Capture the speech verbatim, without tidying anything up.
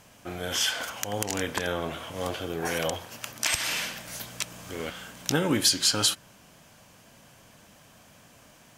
this all the way down onto the rail. Now we've successfully